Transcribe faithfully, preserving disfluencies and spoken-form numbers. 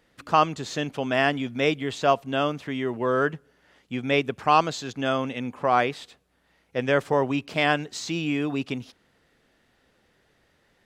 You've come to sinful man. You've made yourself known through your word. You've made the promises known in Christ. And therefore we can see you. We can